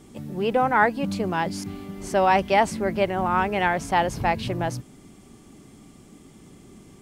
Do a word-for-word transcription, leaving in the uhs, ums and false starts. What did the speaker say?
We don't argue too much, so I guess we're getting along and our satisfaction must